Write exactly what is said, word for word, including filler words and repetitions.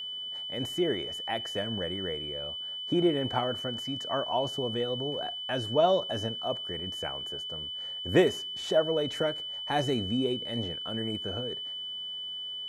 and Sirius X M Ready Radio. Heated and powered front seats are also available, as well as an upgraded sound system. This Chevrolet truck has a V eight engine underneath the hood.